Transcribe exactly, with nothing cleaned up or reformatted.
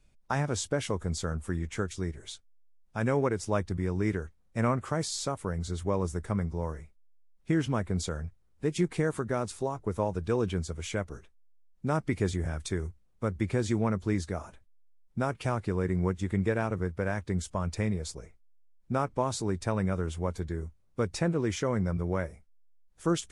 I have a special concern for you church leaders. I know what it's like to be a leader, and on Christ's sufferings as well as the coming glory. Here's my concern, that you care for God's flock with all the diligence of a shepherd. Not because you have to, but because you want to please God. Not calculating what you can get out of it but acting spontaneously. Not bossily telling others what to do, but tenderly showing them the way. First